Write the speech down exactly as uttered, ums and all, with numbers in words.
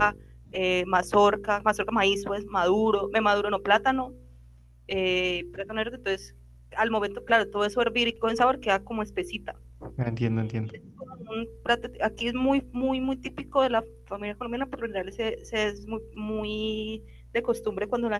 eh, mazorca, mazorca maíz, pues maduro, me maduro no plátano, eh, plátano verde, entonces al momento, claro, todo eso hervir y con sabor queda como espesita. Entiendo, entiendo. Un plato, aquí es muy, muy, muy típico de la familia colombiana, por lo general se, se es muy, muy de costumbre cuando la